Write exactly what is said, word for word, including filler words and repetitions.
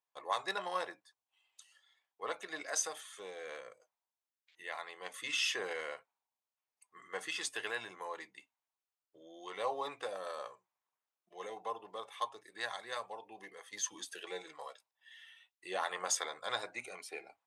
وعندنا موارد، ولكن للأسف يعني ما فيش ما فيش استغلال للموارد دي، ولو انت ولو برضو البلد حطت ايديها عليها برضو بيبقى في سوء استغلال للموارد. يعني مثلا انا هديك امثله،